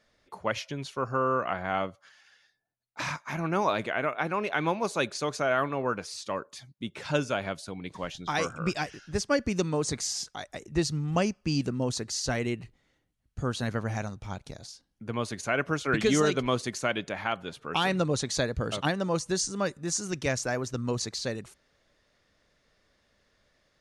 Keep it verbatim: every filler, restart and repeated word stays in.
questions for her. I have, I don't know. Like, I don't, I don't, I'm almost like so excited. I don't know where to start because I have so many questions for I, her. I, this might be the most, ex, I, this might be the most excited person I've ever had on the podcast. The most excited person, or because, you are like, the most excited to have this person? I'm the most excited person. Okay. I'm the most, this is my, this is the guest that I was the most excited for.